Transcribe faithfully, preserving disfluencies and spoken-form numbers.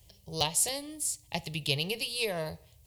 lessons at the beginning of the year